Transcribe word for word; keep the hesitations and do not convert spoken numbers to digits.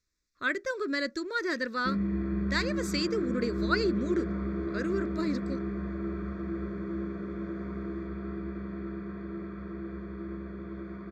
அடுத்தவங்க மேல தும்மாத அதர்வா. தயவு செய்து உன்னுடைய வாயை மூடு. அருவருப்பா இருக்கும்.